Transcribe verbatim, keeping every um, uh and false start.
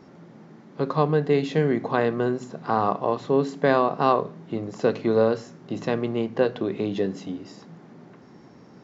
Accommodation requirements are also spelled out in circulars disseminated to agencies